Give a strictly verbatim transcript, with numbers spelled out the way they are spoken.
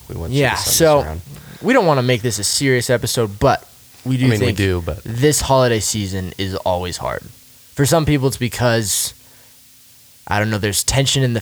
we went yeah, through the so round. We don't want to make this a serious episode, but we do I mean, think we do, but this holiday season is always hard. For some people, it's because, I don't know, there's tension in the